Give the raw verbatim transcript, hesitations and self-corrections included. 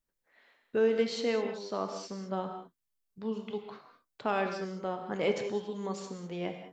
böyle şey olsa aslında, buzluk tarzında, hani et bozulmasın diye.